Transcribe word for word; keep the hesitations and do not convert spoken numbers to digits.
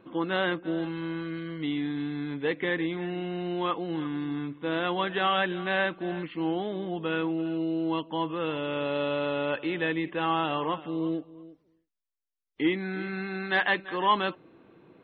خلقناكم من ذكر وأنثى وجعلناكم شعوبا وقبائل لتعارفوا إن أكرمكم